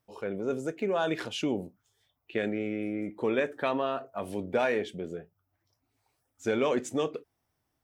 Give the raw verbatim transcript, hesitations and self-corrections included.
אוכל וזה, וזה כאילו היה לי חשוב, כי אני קולט כמה עבודה יש בזה. זה לא, it's not